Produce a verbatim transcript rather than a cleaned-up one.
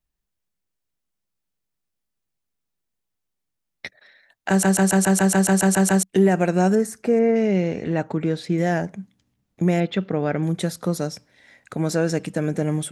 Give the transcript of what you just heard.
La verdad es que la curiosidad me ha hecho probar muchas cosas. Como sabes, aquí también tenemos